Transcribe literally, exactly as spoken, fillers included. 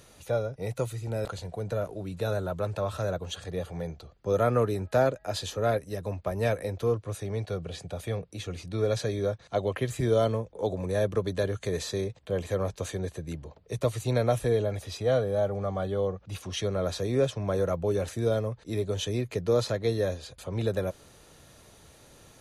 En esta oficina que se encuentra ubicada en la planta baja de la Consejería de Fomento. Podrán orientar, asesorar y acompañar en todo el procedimiento de presentación y solicitud de las ayudas a cualquier ciudadano o comunidad de propietarios que desee realizar una actuación de este tipo. Esta oficina nace de la necesidad de dar una mayor difusión a las ayudas, un mayor apoyo al ciudadano y de conseguir que todas aquellas familias de la